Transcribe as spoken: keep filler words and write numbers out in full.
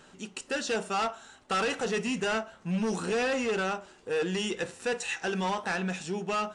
اكتشف طريقة جديدة مغايرة لفتح المواقع المحجوبة